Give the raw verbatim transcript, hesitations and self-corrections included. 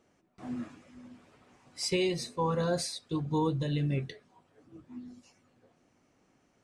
Says for us to go the limit.